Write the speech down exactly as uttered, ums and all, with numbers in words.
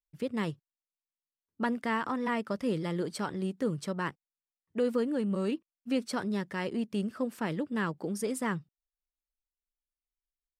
viết này. Bắn cá online có thể là lựa chọn lý tưởng cho bạn. Đối với người mới, việc chọn nhà cái uy tín không phải lúc nào cũng dễ dàng.